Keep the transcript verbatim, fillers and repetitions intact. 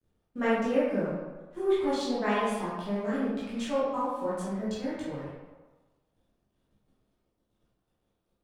My dear girl, who would question the right of South Carolina to control all forts on her territory?